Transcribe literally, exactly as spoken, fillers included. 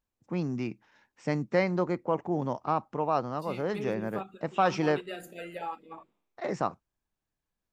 Quindi, sentendo che qualcuno ha provato una cosa Sì, del quindi sul genere, fatto è che diciamo facile. l'idea è sbagliata. Esatto.